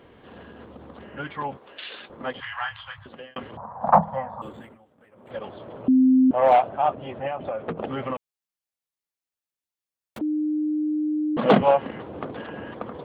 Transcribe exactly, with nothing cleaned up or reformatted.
Neutral. Make sure your range settings down. Cancel the signal. Pedals. Alright, half gears now, so moving on. Move off.